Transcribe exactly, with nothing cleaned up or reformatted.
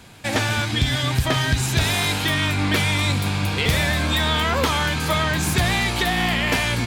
Have you forsaken me? In your heart forsaken?